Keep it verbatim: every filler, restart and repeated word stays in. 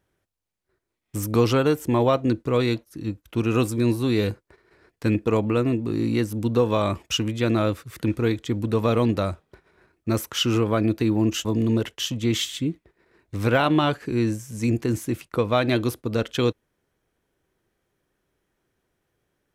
Zgorzelec ma ładny projekt, który rozwiązuje ten problem. Jest budowa, przewidziana w tym projekcie budowa ronda na skrzyżowaniu tej łączną numer trzydzieści w ramach zintensyfikowania gospodarczego